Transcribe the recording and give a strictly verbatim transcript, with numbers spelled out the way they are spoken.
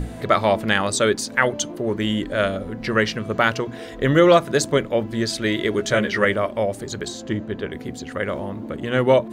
about half an hour, so it's out for the uh, duration of the battle. In real life, at this point, obviously, it would turn its radar off. It's a bit stupid that it keeps its radar on, but you know what?